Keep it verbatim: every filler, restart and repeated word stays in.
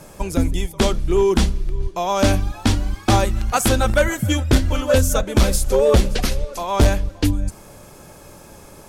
and give God glory. Oh yeah, I I send a very few people who sabi my story. Oh yeah.